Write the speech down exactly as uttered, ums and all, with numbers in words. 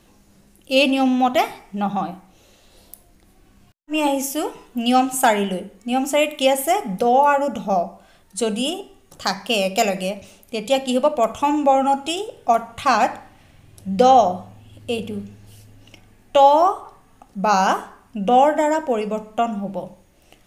এই নিয়ম মতে নহয় আমি আহিছো নিয়ম চাৰি লৈ নিয়ম চাৰিত কি আছে দ আৰু ধ যদি থাকে একেলগে তেতিয়া কি হ'ব প্ৰথম বৰ্ণটি অৰ্থাৎ দ এইটো ত বা দৰ দ্বাৰা পৰিৱৰ্তন হ'ব